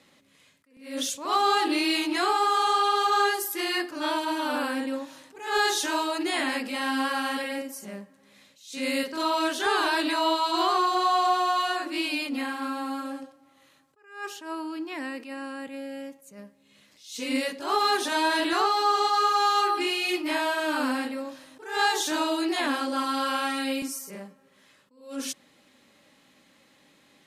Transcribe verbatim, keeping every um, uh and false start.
Iš polinio stiklalių prašau negerti šito žalio vyne. Prašau negerti šito žalio vynelių, prašau nelaisę.